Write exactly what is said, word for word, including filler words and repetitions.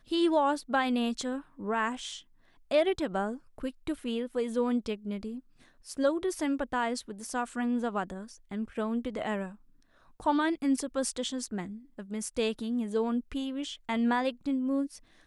He was by nature rash, irritable, quick to feel for his own dignity, slow to sympathize with the sufferings of others, and prone to the error, common in superstitious men, of mistaking his own peevish and malignant moods